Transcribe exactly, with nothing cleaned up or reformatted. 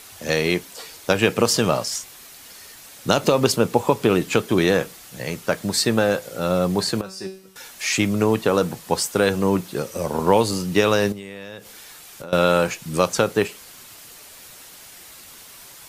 Hej. Takže prosím vás, na to, aby sme pochopili, čo tu je, hej, tak musíme, uh, musíme si všimnúť alebo postrehnúť rozdelenie uh, dvadsiatej